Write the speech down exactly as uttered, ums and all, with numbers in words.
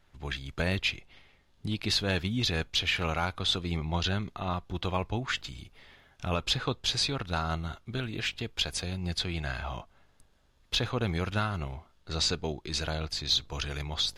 v boží péči. Díky své víře přešel Rákosovým mořem a putoval pouští, ale přechod přes Jordán byl ještě přece jen něco jiného. Přechodem Jordánu za sebou Izraelci zbořili mosty.